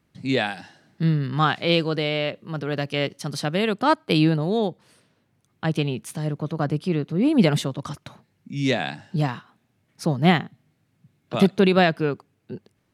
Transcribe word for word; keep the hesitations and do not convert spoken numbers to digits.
Yeah. うん、まあ英語で、まあ、どれだけちゃんと喋れるかっていうのを相手に伝えることができるという意味でのショートカット。Yeah. Yeah. そうね。手っ取り早く